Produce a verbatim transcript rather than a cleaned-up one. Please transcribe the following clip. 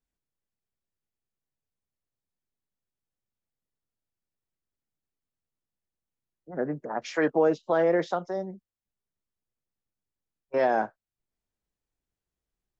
I think Backstreet Boys play it or something. Yeah.